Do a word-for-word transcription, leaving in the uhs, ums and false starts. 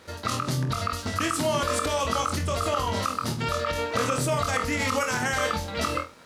This one is called Mosquito Song. It's a song I did when I heard